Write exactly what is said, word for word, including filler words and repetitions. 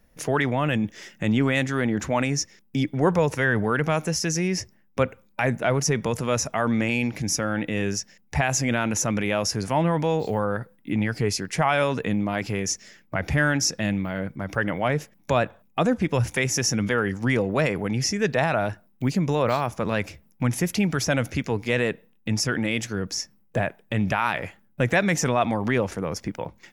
forty-one and, and you, Andrew, in your twenties, we're both very worried about this disease, but I, I would say both of us, our main concern is passing it on to somebody else who's vulnerable, or in your case, your child, in my case, my parents and my, my pregnant wife. But other people have faced this in a very real way. When you see the data, we can blow it off, but like when fifteen percent of people get it in certain age groups that and die, like that makes it a lot more real for those people.